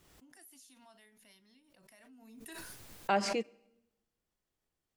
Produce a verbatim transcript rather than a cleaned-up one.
Nunca assisti Modern Family, eu quero muito. Acho que